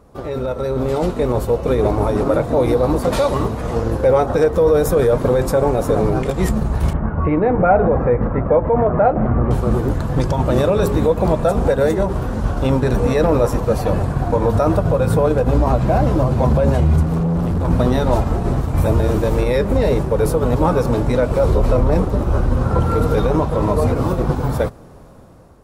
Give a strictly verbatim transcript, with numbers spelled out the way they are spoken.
En la reunión que nosotros íbamos a llevar a cabo, llevamos a cabo, ¿no? Pero antes de todo eso ya aprovecharon a hacer una entrevista. Sin embargo, se explicó como tal, mi compañero le explicó como tal, pero ellos invirtieron la situación. Por lo tanto, por eso hoy venimos acá y nos acompañan mi compañero de mi, de mi etnia, y por eso venimos a desmentir acá totalmente, porque ustedes nos conocen, ¿no? O sea,